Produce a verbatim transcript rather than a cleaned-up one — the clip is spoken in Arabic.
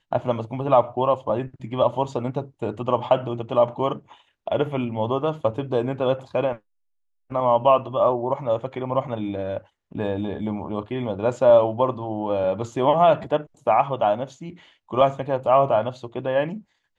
عارف لما تكون بتلعب كوره فبعدين تيجي بقى فرصه ان انت ت- تضرب حد وانت بتلعب كوره، عارف الموضوع ده، فتبدا ان انت بقى تتخانق مع بعض بقى. ورحنا فاكر يوم رحنا ل... ل... ل... لوكيل المدرسه وبرضه، بس يومها كتبت تعهد على نفسي، كل واحد فينا كده تعهد على نفسه كده يعني،